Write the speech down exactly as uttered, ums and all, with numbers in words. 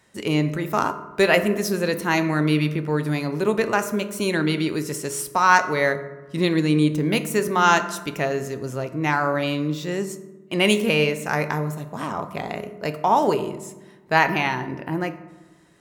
in pre-flop. But I think this was at a time where maybe people were doing a little bit less mixing, or maybe it was just a spot where you didn't really need to mix as much because it was like narrow ranges. In any case, I, I was like, wow, okay. Like always that hand. And I'm like,